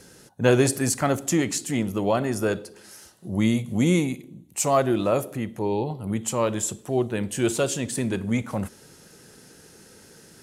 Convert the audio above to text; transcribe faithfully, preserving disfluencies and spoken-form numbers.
You know, there's, there's kind of two extremes. The one is that we, we try to love people and we try to support them to such an extent that we conform.